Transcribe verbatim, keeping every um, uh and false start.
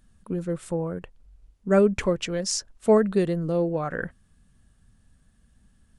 River ford. Road tortuous. Ford good in low water.